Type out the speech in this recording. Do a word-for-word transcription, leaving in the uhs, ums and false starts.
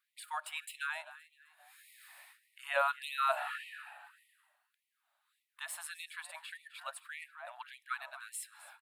He's fourteen tonight. And uh, this is an interesting church. Let's pray, and we'll jump right into this.